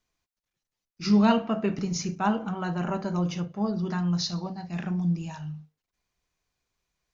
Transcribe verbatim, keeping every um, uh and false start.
Jugà el paper principal en la derrota del Japó durant la Segona Guerra Mundial.